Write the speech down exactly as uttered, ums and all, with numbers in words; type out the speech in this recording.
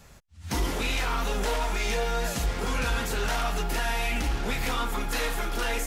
We are the warriors who learn to love the pain. We come from different places.